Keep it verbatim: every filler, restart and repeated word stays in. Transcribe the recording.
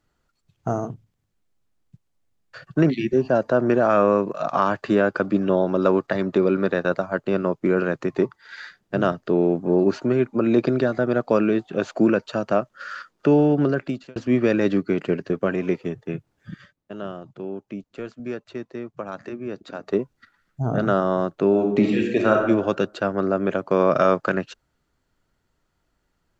हाँ। नहीं मेरे क्या था, मेरा अ, आठ या कभी नौ, मतलब वो टाइम टेबल में रहता था, आठ या नौ पीरियड रहते थे, है ना। तो वो उसमें मतलब, लेकिन क्या था, मेरा कॉलेज स्कूल अच्छा था। तो मतलब टीचर्स भी वेल एजुकेटेड थे, पढ़े लिखे थे, है ना। तो टीचर्स भी अच्छे थे, पढ़ाते भी अच्छा थे, है हाँ। ना। तो टीचर्स के साथ भी बहुत अच्छा मतलब मेरा कनेक्शन